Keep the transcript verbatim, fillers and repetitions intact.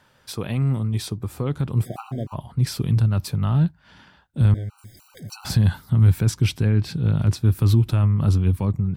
so eng und nicht so bevölkert und vor allem aber auch nicht so international. Ähm, das haben wir festgestellt, äh, als wir versucht haben, also wir wollten